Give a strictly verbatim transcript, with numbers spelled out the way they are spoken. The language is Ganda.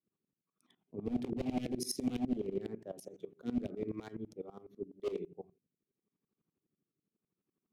Omuntu gwe nnali simanyi ye yantaasa kyokka nga be mmanyi tebanfuddeeko.